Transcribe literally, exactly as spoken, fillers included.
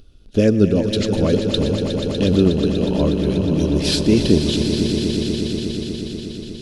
Then the doctor's quiet talk, evidently not arguing, merely stating something.